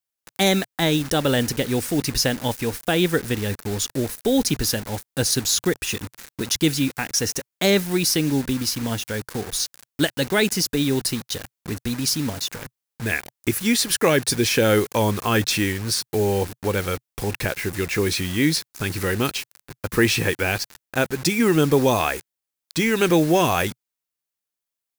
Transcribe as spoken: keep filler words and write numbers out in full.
M A N N to get your forty percent off your favourite video course or forty percent off a subscription, which gives you access to every single B B C Maestro course. Let the greatest be your teacher with B B C Maestro. Now, if you subscribe to the show on iTunes or whatever podcatcher of your choice you use, thank you very much. Appreciate that. Uh, but do you remember why? Do you remember why